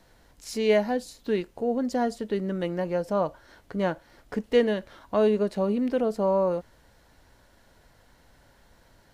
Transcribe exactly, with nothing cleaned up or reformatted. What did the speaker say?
같이 할 수도 있고 혼자 할 수도 있는 맥락이어서 그냥 그때는 어 이거 저 힘들어서